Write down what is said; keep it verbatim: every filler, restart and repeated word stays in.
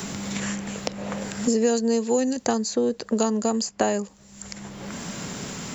звездные войны танцуют гангам стайл